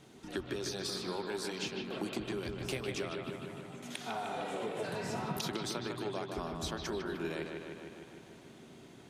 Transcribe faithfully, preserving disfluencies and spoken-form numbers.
Your business, your organization, we can do it. Can't we, John? Uh, so go to Sunday Cool dot com. Start your order today.